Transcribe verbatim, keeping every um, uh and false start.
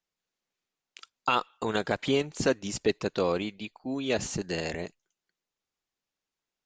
Ha una capienza di spettatori di cui a sedere.